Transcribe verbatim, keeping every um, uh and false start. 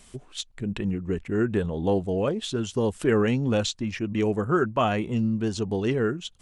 continued Richard in a low voice, as though fearing lest he should be overheard by invisible ears.